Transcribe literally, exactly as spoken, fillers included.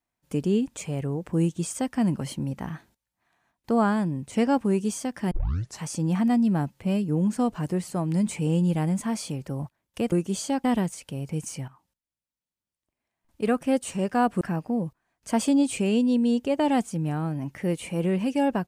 들이 죄로 보이기 시작하는 것입니다. 또한 죄가 보이기 시작하니 자신이 하나님 앞에 용서받을 수 없는 죄인이라는 사실도 깨보이기 시작하게 되지요. 이렇게 죄가 부각하고 자신이 죄인임이 깨달아지면 그 죄를 해결받고